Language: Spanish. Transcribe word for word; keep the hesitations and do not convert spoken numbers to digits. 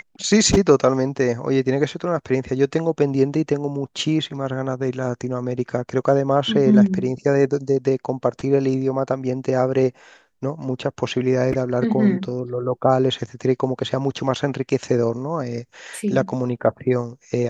Sí, sí, totalmente. Oye, tiene que ser toda una experiencia. Yo tengo pendiente y tengo muchísimas ganas de ir a Latinoamérica. Creo que además eh, la Ujú, experiencia de, de- de compartir el idioma también te abre, ¿no? Muchas posibilidades de hablar con ujú, todos los locales, etcétera, y como que sea mucho más enriquecedor, ¿no? Eh, la sí. comunicación. Eh,